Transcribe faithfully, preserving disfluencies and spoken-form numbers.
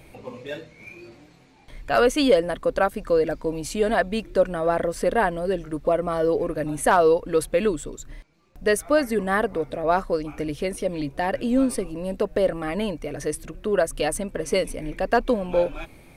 Cabecilla del narcotráfico de la comisión, Víctor Navarro Serrano, del grupo armado organizado Los Pelusos. Después de un arduo trabajo de inteligencia militar y un seguimiento permanente a las estructuras que hacen presencia en el Catatumbo,